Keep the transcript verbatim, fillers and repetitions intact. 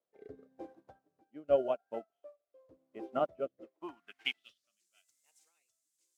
You know what, folks? It's not just the food that keeps us coming back.